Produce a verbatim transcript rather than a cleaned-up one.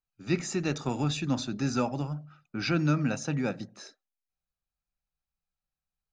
Vexé d'être reçu dans ce désordre, le jeune homme la salua vite.